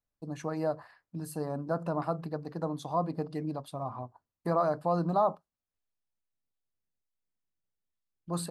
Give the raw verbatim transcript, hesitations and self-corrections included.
هنا شويه. لسه يعني لعبت مع حد قبل كده من صحابي، كانت جميله بصراحه. ايه رايك، فاضي نلعب؟ بص